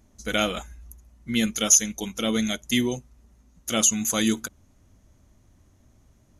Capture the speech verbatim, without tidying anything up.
esperada, mientras se encontraba en activo, tras un fallo cardíaco.